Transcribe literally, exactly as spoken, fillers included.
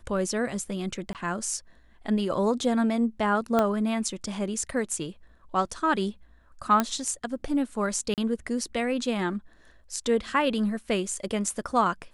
Poyser as they entered the house, and the old gentleman bowed low in answer to Hetty's curtsy, while Totty, conscious of a pinafore stained with gooseberry jam, stood hiding her face against the clock